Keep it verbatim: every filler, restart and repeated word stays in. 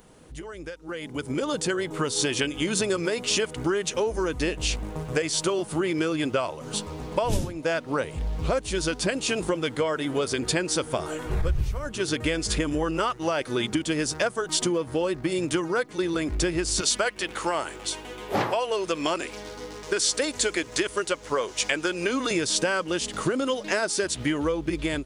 During that raid with military precision using a makeshift bridge over a ditch, they stole three million dollars. Following that raid, Hutch's attention from the Gardaí was intensified, but charges against him were not likely due to his efforts to avoid being directly linked to his suspected crimes. Follow the money. The state took a different approach, and the newly established Criminal Assets Bureau began